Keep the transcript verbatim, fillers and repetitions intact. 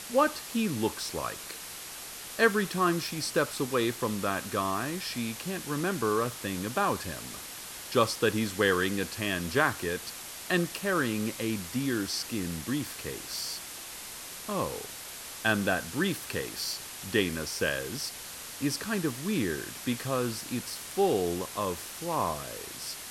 what he looks like. Every time she steps away from that guy, she can't remember a thing about him. Just that he's wearing a tan jacket and carrying a deerskin briefcase. Oh, and that briefcase, Dana says, is kind of weird because it's full of flies.